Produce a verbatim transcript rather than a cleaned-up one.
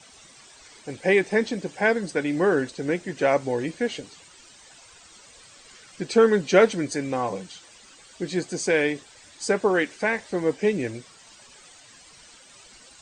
and pay attention to patterns that emerge to make your job more efficient. Determine judgments in knowledge, which is to say, separate fact from opinion